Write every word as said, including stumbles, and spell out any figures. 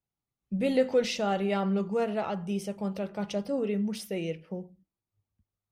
Billi kull xahar jagħmlu gwerra qaddisa kontra l-kaċċaturi mhux se jirbħu.